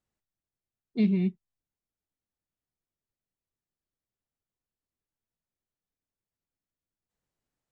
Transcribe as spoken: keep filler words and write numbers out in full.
อือหือ